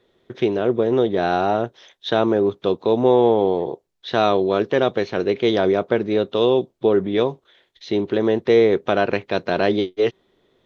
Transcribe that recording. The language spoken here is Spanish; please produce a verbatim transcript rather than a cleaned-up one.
Al final, bueno, ya, o sea, me gustó cómo, o sea, Walter, a pesar de que ya había perdido todo, volvió simplemente para rescatar a Jesse